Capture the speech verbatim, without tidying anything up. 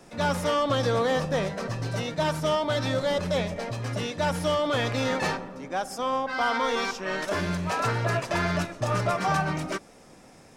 Chica somos de juguete, chica somos de juguete, chica somos de, chica somos pas muy chérie.